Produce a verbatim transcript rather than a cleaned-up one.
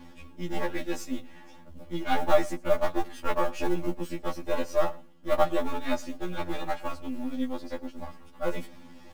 Ini repetisi. E aí vai se preparar, se preparar, chega um grupo para se interessar, e a partir de agora não é assim, então não é a coisa mais fácil do mundo de você se acostumar. Mas enfim,